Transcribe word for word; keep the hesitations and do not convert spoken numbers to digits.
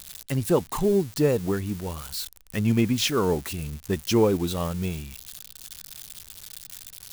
and he felt cold dead where he was. And you may be sure, O king, that joy was on me.